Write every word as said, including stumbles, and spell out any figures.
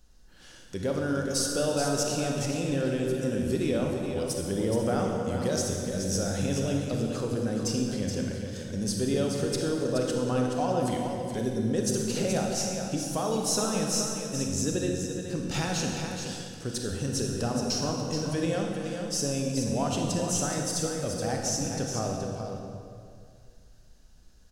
The governor spelled out his campaign narrative in a video. What's the video about? You guessed it. It's uh, handling of the COVID nineteen pandemic. In this video, Pritzker would like to remind all of you that in the midst of chaos, he followed science and exhibited compassion. Pritzker hints at Donald Trump in the video, saying in Washington, science took a backseat to politics.